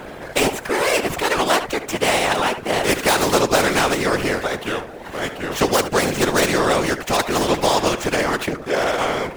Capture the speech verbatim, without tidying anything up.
It's great. It's kind of electric today. I like that. It's gotten a little better now that you're here. Thank you. Thank you. So what brings you to Radio Row? You're talking a little Volvo today, aren't you? Yeah,